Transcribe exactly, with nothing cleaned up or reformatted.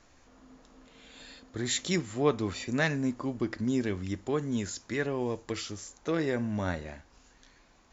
прыжки в воду финальный кубок мира в японии с первого по шестое мая